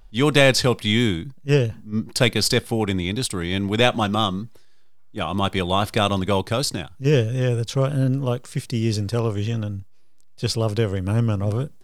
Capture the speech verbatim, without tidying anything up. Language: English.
Your dad's helped you yeah. take a step forward in the industry, and without my mum, yeah, I might be a lifeguard on the Gold Coast now. Yeah, yeah, that's right. And like fifty years in television and just loved every moment of it.